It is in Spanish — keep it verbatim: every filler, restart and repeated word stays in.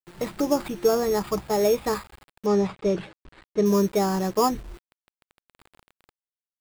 estuvo situado en la fortaleza monasterio de Monte Aragón.